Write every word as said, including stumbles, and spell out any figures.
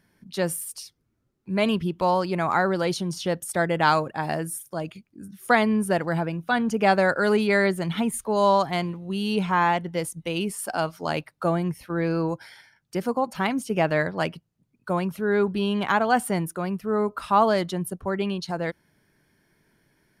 just many people, you know, our relationship started out as like friends that were having fun together early years in high school. And we had this base of like going through difficult times together, like going through being adolescents, going through college and supporting each other.